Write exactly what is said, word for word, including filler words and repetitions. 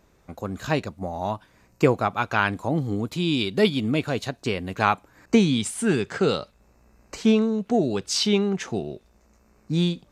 คนไข้กับหมอเกี่ยวกับอาการของหูที่ได้ยินไม่ค่อยชัดเจนนะครับ第四课听不清楚一